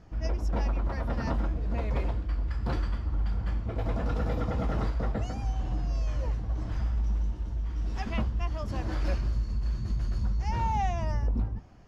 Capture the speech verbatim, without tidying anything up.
Maybe some ibuprofen. Maybe. Okay, that hill's over.